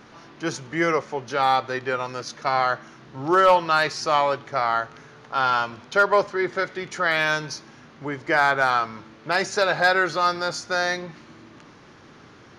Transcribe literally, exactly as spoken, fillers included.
Just beautiful job they did on this car. Real nice, solid car. Um, turbo three fifty trans. We've got um, nice set of headers on this thing.